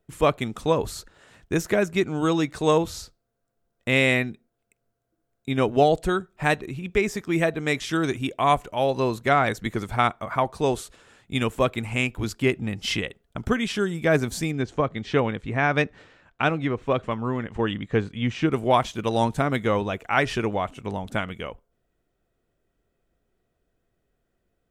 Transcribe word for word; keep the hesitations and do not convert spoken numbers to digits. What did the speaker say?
fucking close. This guy's getting really close, and you know, Walter had he basically had to make sure that he offed all those guys because of how how close, you know, fucking Hank was getting and shit. I'm pretty sure you guys have seen this fucking show, and if you haven't, I don't give a fuck if I'm ruining it for you because you should have watched it a long time ago, like I should have watched it a long time ago.